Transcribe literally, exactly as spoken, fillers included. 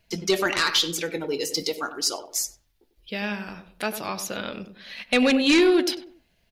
to different actions that are going to lead us to different results. Yeah, that's awesome. And when you t-